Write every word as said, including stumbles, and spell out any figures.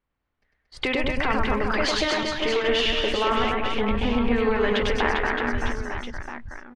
Students come from Christian, Jewish, Islamic, and Hindu religious backgrounds.